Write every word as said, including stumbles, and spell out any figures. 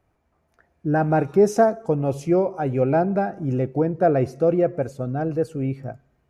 La marquesa conoció a Yolanda y le cuenta la historia personal de su hija.